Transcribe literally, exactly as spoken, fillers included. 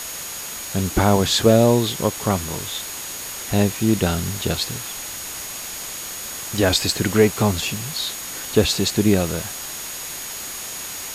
When power swells or crumbles, have you done justice? Justice to the great conscience, justice to the other.